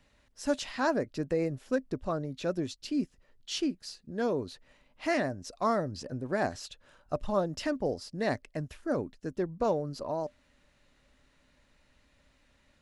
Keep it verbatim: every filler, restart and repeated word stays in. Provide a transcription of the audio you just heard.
Such havoc did they inflict upon each other's teeth, cheeks, nose, hands, arms, and the rest, upon temples, neck, and throat, that their bones all